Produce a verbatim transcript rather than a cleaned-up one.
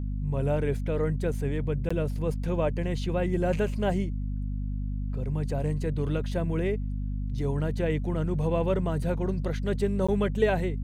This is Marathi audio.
मला रेस्टॉरंटच्या सेवेबद्दल अस्वस्थ वाटण्याशिवाय इलाजच नाही. कर्मचाऱ्यांच्या दुर्लक्षामुळे जेवणाच्या एकूण अनुभवावर माझ्याकडून प्रश्नचिन्ह उमटले आहे.